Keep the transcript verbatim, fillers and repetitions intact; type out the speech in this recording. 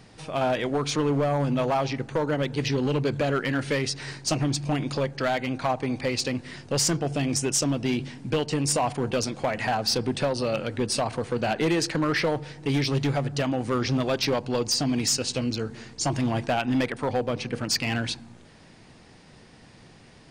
Uh, it works really well and allows you to program it, gives you a little bit better interface, sometimes point and click, dragging, copying, pasting, those simple things that some of the built-in software doesn't quite have. So Boutel's a, a good software for that. It is commercial. They usually do have a demo version that lets you upload so many systems or something like that, and they make it for a whole bunch of different scanners.